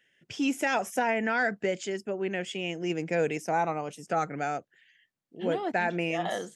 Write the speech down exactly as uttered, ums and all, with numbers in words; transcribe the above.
peace out, sayonara, bitches. But we know she ain't leaving Cody, so I don't know what she's talking about. What that means.